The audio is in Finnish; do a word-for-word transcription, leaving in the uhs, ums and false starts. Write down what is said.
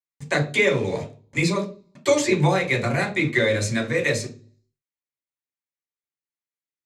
sitä kelloa, niin se on tosi vaikeaa räpiköidä siinä vedessä